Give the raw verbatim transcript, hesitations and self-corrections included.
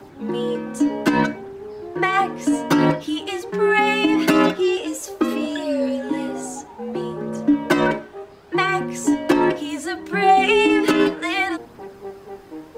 Meet Max, he is brave, he is fearless. Meet Max, he's a brave little...